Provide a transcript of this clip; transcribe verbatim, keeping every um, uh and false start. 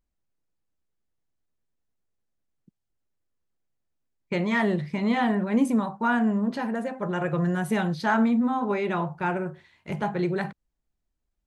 Genial, genial, buenísimo, Juan. Muchas gracias por la recomendación. Ya mismo voy a ir a buscar estas películas